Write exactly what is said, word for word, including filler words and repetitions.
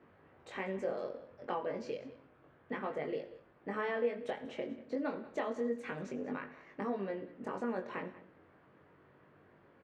穿着高跟鞋，然后再练，然后要练转圈，就是那种教室是长形的嘛，然后我们早上的团